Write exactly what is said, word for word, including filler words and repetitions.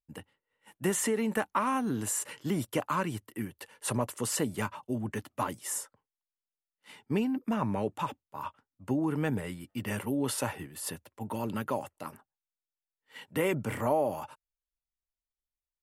Det ser inte alls lika argt ut som att få säga ordet bajs. Min mamma och pappa bor med mig i det rosa huset på Galna gatan. Det är bra